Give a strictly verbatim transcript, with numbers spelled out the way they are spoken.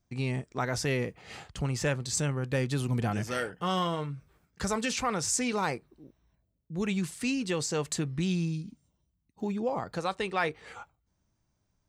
again, like I said, twenty-seventh December, Dave Jizzle gonna be down yes, there. Sir. Um, cause I'm just trying to see like, what do you feed yourself to be who you are? Cause I think like,